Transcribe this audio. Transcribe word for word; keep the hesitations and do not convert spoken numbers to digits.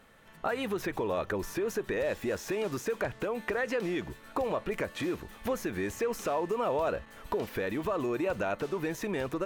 Aí você coloca o seu C P F e a senha do seu cartão Crede Amigo. Com o aplicativo, você vê seu saldo na hora, confere o valor e a data do vencimento da